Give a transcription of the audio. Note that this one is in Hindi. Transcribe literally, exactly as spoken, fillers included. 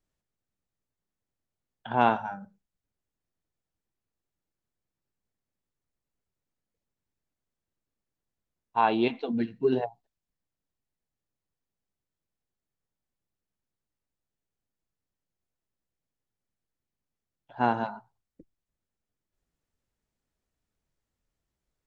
हाँ हाँ। हाँ ये तो बिल्कुल है। हाँ हाँ।